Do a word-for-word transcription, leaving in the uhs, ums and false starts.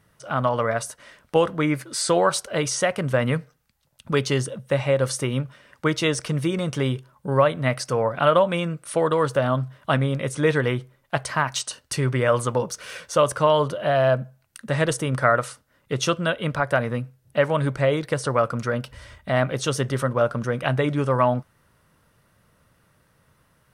and all the rest. But we've sourced a second venue, which is the Head of Steam, which is conveniently right next door. And I don't mean four doors down. I mean, it's literally attached to Beelzebub's. So it's called uh, the Head of Steam Cardiff. It shouldn't impact anything. Everyone who paid gets their welcome drink. Um, it's just a different welcome drink, and they do their own